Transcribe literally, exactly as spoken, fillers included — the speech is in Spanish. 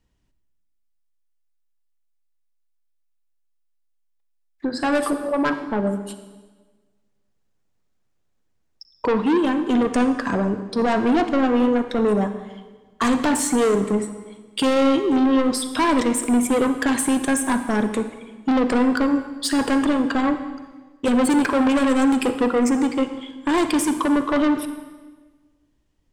¿Tú sabes cómo lo mataban? Cogían y lo trancaban. Todavía, todavía en la actualidad, hay pacientes que los padres le hicieron casitas aparte y lo trancan, o sea, están trancados. Y a veces ni comida le dan, ni que, porque dicen ni que, ay, que si come cogen